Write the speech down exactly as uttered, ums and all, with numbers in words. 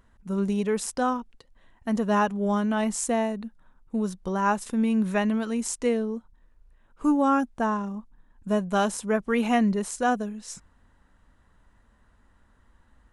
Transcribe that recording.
The leader stopped, and to that one I said, who was blaspheming vehemently still, Who art thou, that thus reprehendest others?